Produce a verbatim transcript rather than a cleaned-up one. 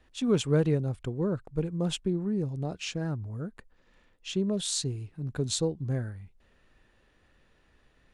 She was ready enough to work, but it must be real, not sham work. She must see and consult Mary.